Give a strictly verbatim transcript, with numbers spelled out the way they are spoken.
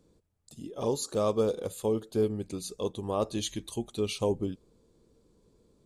Die Ausgabe erfolgte mittels automatisch gedruckter Schaubilder.